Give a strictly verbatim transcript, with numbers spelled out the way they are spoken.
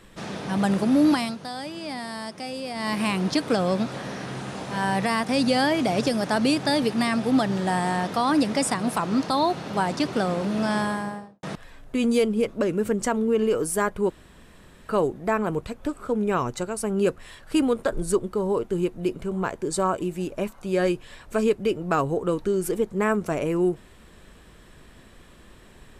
Mình cũng muốn mang tới cái hàng chất lượng ra thế giới để cho người ta biết tới Việt Nam của mình là có những cái sản phẩm tốt và chất lượng. Tuy nhiên, hiện bảy mươi phần trăm nguyên liệu da thuộc khẩu đang là một thách thức không nhỏ cho các doanh nghiệp khi muốn tận dụng cơ hội từ Hiệp định Thương mại Tự do E V F T A và Hiệp định Bảo hộ Đầu tư giữa Việt Nam và E U.